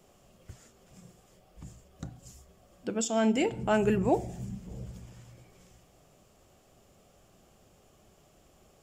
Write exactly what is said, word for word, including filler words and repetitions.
دابا اش غندير غنقلبو